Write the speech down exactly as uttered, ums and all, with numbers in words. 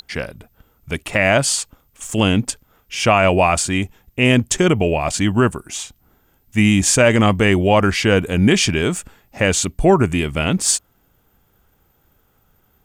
watershed, the Cass, Flint, Shiawassee, and Tittabawassee rivers. The Saginaw Bay Watershed Initiative has supported the events.